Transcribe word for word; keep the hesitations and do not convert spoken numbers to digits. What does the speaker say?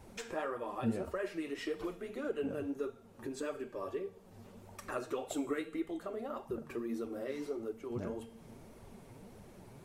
pair of eyes, yeah. and fresh leadership would be good. And, yeah. and the Conservative Party has got some great people coming up, the Theresa Mays and the George yeah. Osborne.